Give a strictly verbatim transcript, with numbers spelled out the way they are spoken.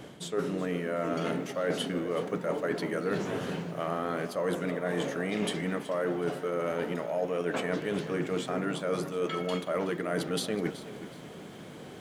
Certainly uh, try to uh, put that fight together. Uh, it's always been a guy's dream to unify with uh, you know all the other champions. Billy Joe Saunders has the, the one title that Ganai's missing. We